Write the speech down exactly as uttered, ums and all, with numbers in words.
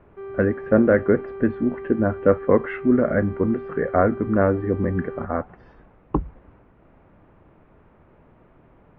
Alexander Götz besuchte nach der Volksschule ein Bundesrealgymnasium in Graz.